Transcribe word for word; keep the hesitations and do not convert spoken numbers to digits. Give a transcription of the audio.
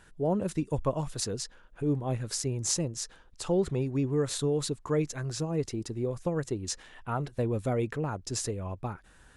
One of the upper officers, whom I have seen since, told me we were a source of great anxiety to the authorities, and they were very glad to see our back.